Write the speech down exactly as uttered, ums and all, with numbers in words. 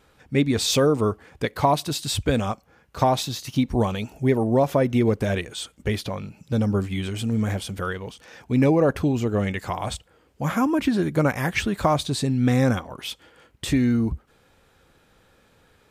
Maybe a server that cost us to spin up, cost us to keep running. We have a rough idea what that is based on the number of users, and we might have some variables. We know what our tools are going to cost. Well, how much is it going to actually cost us in man hours to